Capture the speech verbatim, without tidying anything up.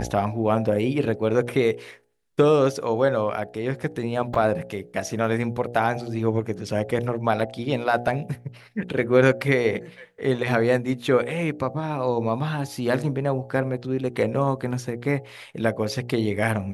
estaban jugando ahí y recuerdo que todos, o bueno, aquellos que tenían padres que casi no les importaban sus hijos, porque tú sabes que es normal aquí en Latam, recuerdo que eh, les habían dicho, hey papá o mamá, si alguien viene a buscarme, tú dile que no, que no sé qué. Y la cosa es que llegaron.